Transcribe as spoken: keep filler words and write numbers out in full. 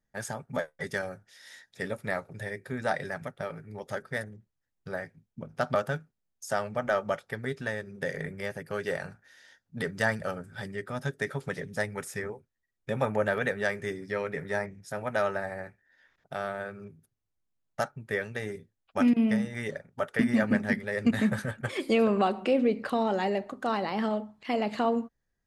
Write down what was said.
Sáng sáu bảy giờ, thì lúc nào cũng thế, cứ dậy là bắt đầu một thói quen là bật tắt báo thức, xong bắt đầu bật cái mic lên để nghe thầy cô giảng điểm danh. Ở hình như có thức tới khúc mà điểm danh một xíu, nếu mà mùa nào có điểm danh thì vô điểm danh, xong bắt đầu là ờ, tắt tiếng đi, bật cái Ừ. ghi- bật cái ghi âm màn hình lên. Nhưng mà bật cái record lại là có coi lại không hay là không?